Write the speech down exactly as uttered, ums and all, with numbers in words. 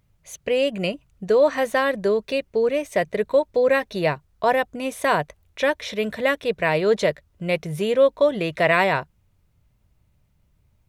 Sprague ने दो हजार दो के पूरे सत्र को पूरा किया और अपने साथ ट्रक श्रृंखला के प्रायोजक नेटज़ीरो को लेकर आया।